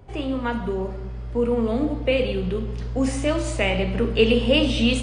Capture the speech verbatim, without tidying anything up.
Tem uma dor por um longo período, o seu cérebro ele registra